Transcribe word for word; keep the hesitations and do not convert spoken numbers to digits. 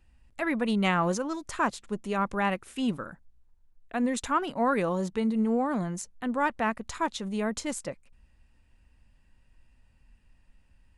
Everybody now is a little touched with the operatic fever. And there's Tommy Oriole has been to New Orleans and brought back a touch of the artistic.